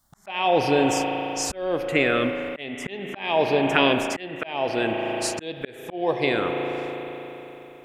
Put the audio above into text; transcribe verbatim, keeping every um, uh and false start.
Thousands served him, and ten thousand times ten thousand stood before him.